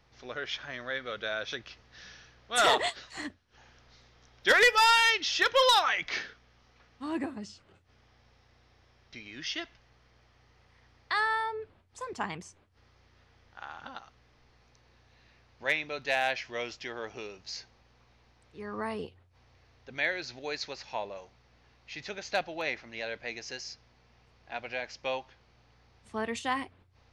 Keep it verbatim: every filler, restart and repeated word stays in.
Fluttershy and Rainbow Dash. Well, dirty mind, ship alike. Oh gosh. Do you ship? Um, sometimes. Ah. Rainbow Dash rose to her hooves. You're right. The mare's voice was hollow. She took a step away from the other Pegasus. Applejack spoke. Fluttershy,